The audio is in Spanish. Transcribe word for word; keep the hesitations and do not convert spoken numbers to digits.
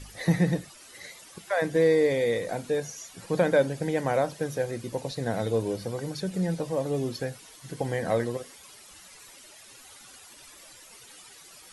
Justamente antes, justamente antes que me llamaras, pensé así, tipo cocinar algo dulce, porque me tenía antojo de algo dulce, de comer algo.